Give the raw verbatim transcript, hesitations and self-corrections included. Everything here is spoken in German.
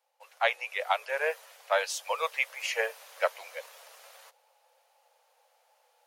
und einige andere, teils monotypische Gattungen.